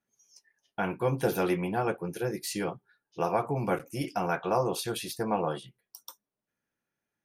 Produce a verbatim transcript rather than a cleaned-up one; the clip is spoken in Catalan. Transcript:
En comptes d'eliminar la contradicció, la va convertir en la clau del seu sistema lògic.